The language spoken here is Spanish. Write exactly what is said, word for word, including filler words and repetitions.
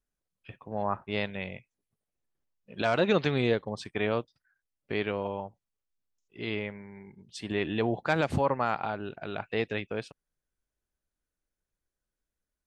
Es como más bien... eh, la verdad que no tengo idea cómo se creó, pero em, si le, le buscas la forma al- a las letras y todo eso,